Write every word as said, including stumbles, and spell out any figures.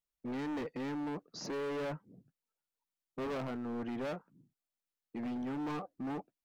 mwene M Seya babahanurira ibinyoma mu